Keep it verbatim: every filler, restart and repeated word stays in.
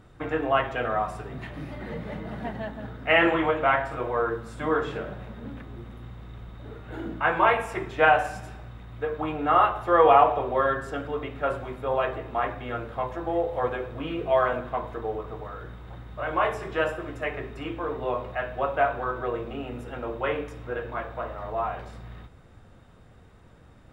We didn't like generosity. And we went back to the word stewardship. I might suggest that we not throw out the word simply because we feel like it might be uncomfortable or that we are uncomfortable with the word. But I might suggest that we take a deeper look at what that word really means and the weight that it might play in our lives.